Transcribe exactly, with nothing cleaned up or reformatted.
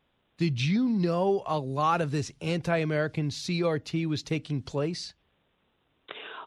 Did you know a lot of this anti-American C R T was taking place?